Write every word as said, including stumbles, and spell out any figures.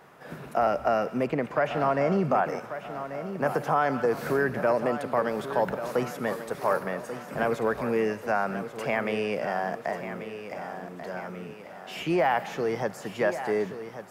Uh, uh, make an impression on anybody. And at the time, the career development department was called the placement department, and I was working with um, Tammy, uh, and, and um, she actually had suggested